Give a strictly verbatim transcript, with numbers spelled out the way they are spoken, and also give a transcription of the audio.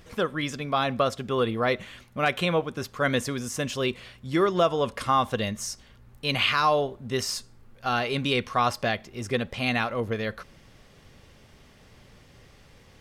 the reasoning behind bustability, right? When I came up with this premise, it was essentially your level of confidence in how this uh, N B A prospect is going to pan out over their career.